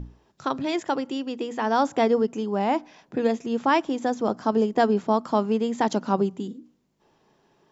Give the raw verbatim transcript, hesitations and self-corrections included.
Complaints committee meetings are now scheduled weekly where, previously, five cases were accumulated before convening such a committee.